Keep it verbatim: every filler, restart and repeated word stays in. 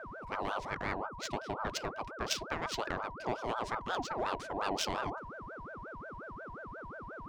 stukje boodschap op de mensen en dan kun je even mensen wat voor mensen.